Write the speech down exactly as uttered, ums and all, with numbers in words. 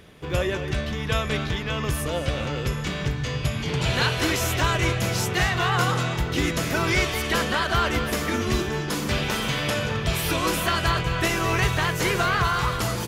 輝くきらめきなのさ。なくしたりしてもきっといつかたどり着く。そうさだって俺たちは